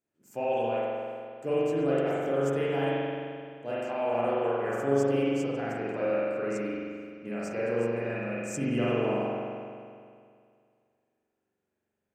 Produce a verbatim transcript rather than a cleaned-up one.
fall to like go to like a Thursday night, like Colorado or Air Force game. Sometimes they play like crazy, you know, schedules, and then like see the other one